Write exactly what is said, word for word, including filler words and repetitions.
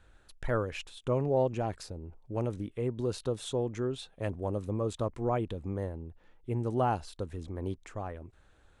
perished Stonewall Jackson, one of the ablest of soldiers and one of the most upright of men, in the last of his many triumphs.